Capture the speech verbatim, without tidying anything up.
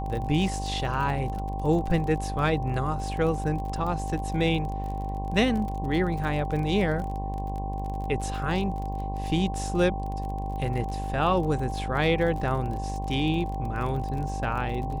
The beast shied, opened its wide nostrils, and tossed its mane. Then, rearing high up in the air, its hind feet slipped, and it fell with its rider down the steep mountainside.